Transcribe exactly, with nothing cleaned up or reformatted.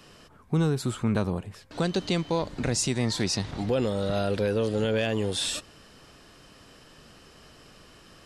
uno de sus fundadores. ¿Cuánto tiempo reside en Suiza? Bueno, alrededor de nueve años.